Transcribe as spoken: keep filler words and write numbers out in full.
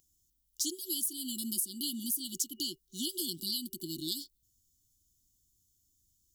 சின்ன வயசுல நடந்த சண்டையை மனசுல வச்சுக்கிட்டு ஏங்க என் கல்யாணத்துக்கு வரல?